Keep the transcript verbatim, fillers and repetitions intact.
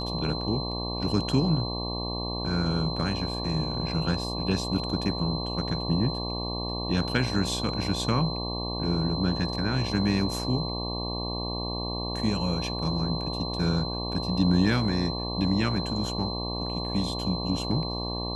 de la peau. Je retourne. Euh, pareil, je fais, je reste, je laisse de l'autre côté pendant trois à quatre minutes. Et après, je, je sors le, le magret de canard et je le mets au four. Cuire, euh, je sais pas moi, une petite, euh, petite demi-heure, mais, demi-heure, mais tout doucement, pour qu'il cuise tout doucement.